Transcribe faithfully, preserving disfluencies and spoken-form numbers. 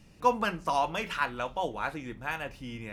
ก็มันซ้อมไม่ทันแล้วเปล่าวะสี่สิบห้านาทีเนี่ย